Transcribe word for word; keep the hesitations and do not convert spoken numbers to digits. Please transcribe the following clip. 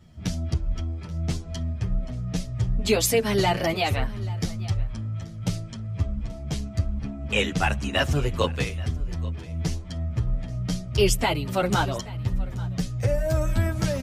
Joseba Larrañaga. El partidazo de COPE. Estar informado.